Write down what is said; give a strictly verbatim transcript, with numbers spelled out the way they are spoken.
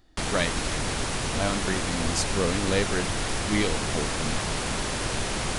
Right. My own breathing is growing labored. Wheel open.